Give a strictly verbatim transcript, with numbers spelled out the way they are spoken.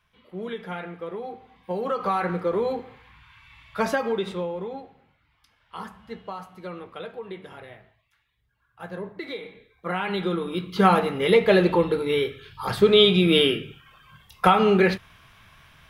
ಕೂಲಿ ಕಾರ್ಮಿಕರು, ಪೌರ ಕಾರ್ಮಿಕರು, ಕಸ ಗುಡಿಸುವವರು ಆಸ್ತಿ ಪಾಸ್ತಿಗಳನ್ನು ಕಳೆಕೊಂಡಿದ್ದಾರೆ. ಅದರೊಟ್ಟಿಗೆ ಪ್ರಾಣಿಗಳು ಇತ್ಯಾದಿ ನೆಲೆ ಕಳೆದುಕೊಂಡಿವೆ, ಹಸುನೀಗಿವೆ. ಕಾಂಗ್ರೆಸ್